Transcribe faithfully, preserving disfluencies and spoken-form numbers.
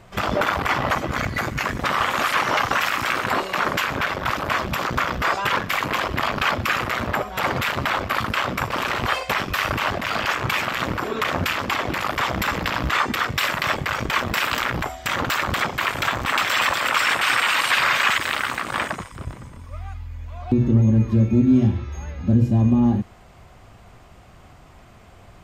Tulung Rejo punya bersama